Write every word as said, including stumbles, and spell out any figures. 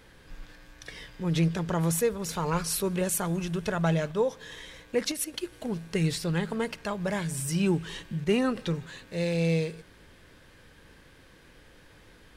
Bom dia, então, para você. Vamos falar sobre a saúde do trabalhador. Letícia, em que contexto, né? Como é que está o Brasil dentro... É...